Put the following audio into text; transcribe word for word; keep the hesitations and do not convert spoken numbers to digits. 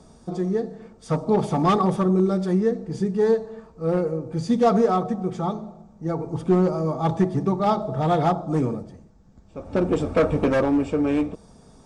चाहिए, सबको समान अवसर मिलना चाहिए, किसी के आ, किसी का भी आर्थिक नुकसान या उसके आर्थिक हितों का कुठाराघात नहीं होना चाहिए। सत्तर के सत्तर ठेकेदारों में से मैं एक